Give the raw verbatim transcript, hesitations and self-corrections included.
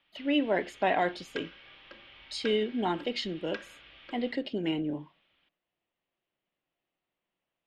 three works by Artusi, two nonfiction books, and a cooking manual.